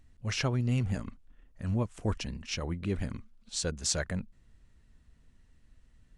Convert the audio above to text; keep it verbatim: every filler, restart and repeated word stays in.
"What shall we name him, and what fortune shall we give him?" said the second.